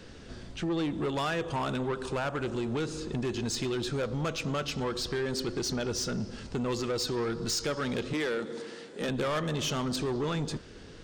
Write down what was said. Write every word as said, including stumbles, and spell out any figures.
to really rely upon and work collaboratively with indigenous healers who have much, much more experience with this medicine than those of us who are discovering it here. And there are many shamans who are willing to